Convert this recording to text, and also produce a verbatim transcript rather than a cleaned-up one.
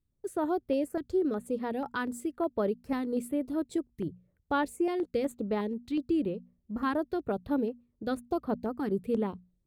ଶହ ତେଷଠି ମସିହାର ଆଂଶିକ ପରୀକ୍ଷା ନିଷେଧ ଚୁକ୍ତି ପାର୍ସିଆଲ ଟେଷ୍ଟ ବ୍ୟାନ୍ ଟ୍ରିଟିରେ ଭାରତ ପ୍ରଥମେ ଦସ୍ତଖତ କରିଥିଲା।